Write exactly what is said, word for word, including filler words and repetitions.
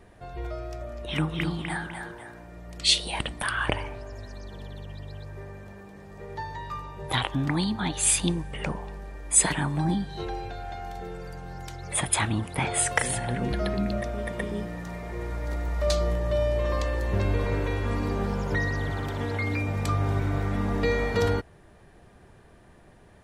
Lumina iertare, dar nu-i mai simplu să rămâi, să-ți amintesc sărutul.